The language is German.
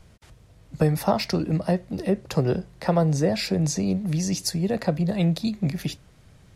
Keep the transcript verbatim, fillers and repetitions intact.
Beim Fahrstuhl im alten Elbtunnel kann man sehr schön sehen, wie sich zu jeder Kabine ein Gegengewicht